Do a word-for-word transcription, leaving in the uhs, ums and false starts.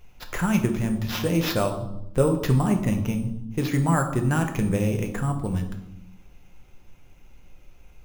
It's kind of him to say so, though to my thinking his remark did not convey a compliment.